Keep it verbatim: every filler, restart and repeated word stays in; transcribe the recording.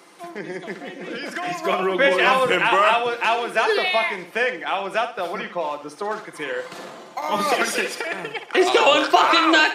He's going, He's going real good. I was, I, I, was, I was at the fucking thing. I was at the, what do you call it? The storage container. Oh, oh He's going fucking nuts.